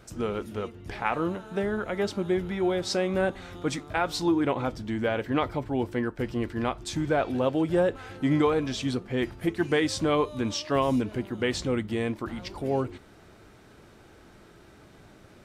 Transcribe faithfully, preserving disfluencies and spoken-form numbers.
the the pattern there, I guess would maybe be a way of saying that, but you absolutely don't have to do that. If you're not comfortable with finger picking, if you're not to that level yet, you can go ahead and just use a pick, pick your bass note, then strum, then pick your bass note again for each chord.